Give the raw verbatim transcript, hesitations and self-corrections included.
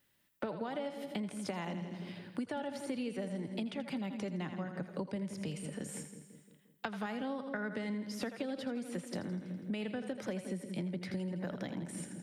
But what if, instead, we thought of cities as an interconnected network of open spaces, a vital urban circulatory system made up of the places in between the buildings?